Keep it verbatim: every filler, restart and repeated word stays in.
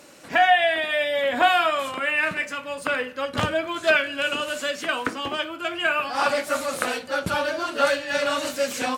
Hey ho! Et avec son conseil, dans le temps de Goudeuil, le long de session, s'en va Goudeuil. Avec son conseil, dans le temps de Goudeuil, le long de session.